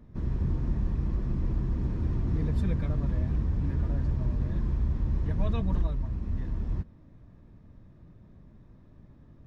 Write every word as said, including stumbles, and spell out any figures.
இங்கே லெஃப்ட் சைடில் கடை பாரு, இந்த கடை வச்சுருக்காங்க. எப்போ தான் போட்டு தான் இருப்பாங்க.